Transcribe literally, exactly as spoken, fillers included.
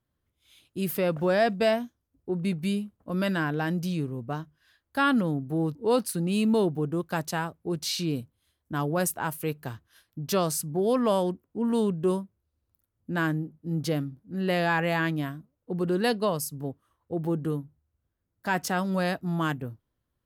Ife bụ ebe obibi omenala ndị Yoruba. Kano bụ otu n'ime obodo kacha ochie na West Africa. Jos bụ ụlọ udo na njem nlegharị anya. Obodo Lagos bụ obodo kacha nwee mmadụ.